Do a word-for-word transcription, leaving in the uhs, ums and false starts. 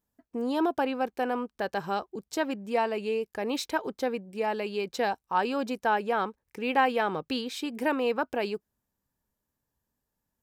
नियमपरिवर्तनं ततः उच्चविद्यालये कनिष्ठ उच्चविद्यालये च आयोजितायां क्रीडायामपि शीघ्रमेव प्रयुक्तम्।